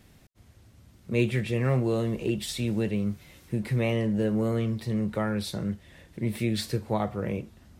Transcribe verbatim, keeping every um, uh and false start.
Major General William H. C. Whiting, who commanded the Wilmington garrison, refused to cooperate.